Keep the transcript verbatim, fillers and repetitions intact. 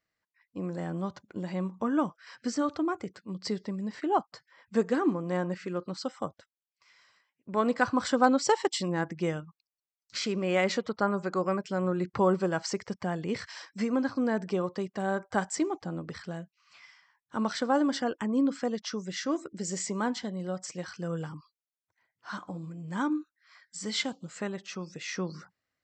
אם לענות להם או לא, וזה אוטומטית מוציא אותי מנפילות, וגם מונע נפילות נוספות. בואו ניקח מחשבה נוספת שנאתגר, שהיא מייאשת אותנו וגורמת לנו ליפול ולהפסיק את התהליך, ואם אנחנו נאתגר אותה, היא תעצים אותנו בכלל. המחשבה למשל, אני נופלת שוב ושוב, וזה סימן שאני לא אצליח לעולם. האומנם זה שאת נופלת שוב ושוב,